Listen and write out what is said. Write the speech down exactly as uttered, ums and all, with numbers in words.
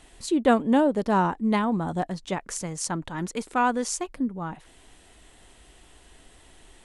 You don't know that our now mother, as Jack says sometimes, is father's second wife.